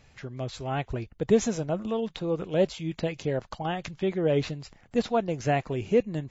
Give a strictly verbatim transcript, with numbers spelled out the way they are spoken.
most likely. But this is another little tool that lets you take care of client configurations. This wasn't exactly hidden in